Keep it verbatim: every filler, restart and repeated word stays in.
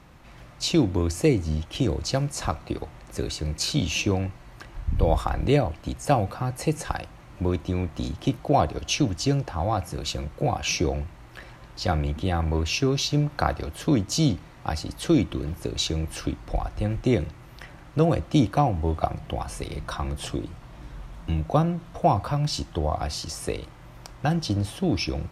手无细字去互针插着，造成刺伤。大汉了伫灶骹切菜，无张持去挂着手指头啊，造成挂伤。啥物件无小心夹着喙齿，也是喙唇造成喙破等等，拢会致到无共大细的空喙。毋管破空是大还是细，咱真事上